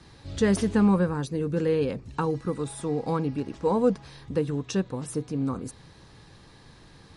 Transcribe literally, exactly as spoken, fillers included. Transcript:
Čestitam ove važne jubileje, a upravo su oni bili povod da juče posjetim Novi Sad.